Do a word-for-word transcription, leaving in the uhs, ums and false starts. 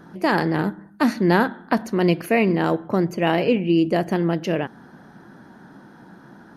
tagħna aħna qatt ma niggvernaw kontra r-rieda tal-maġġoranza.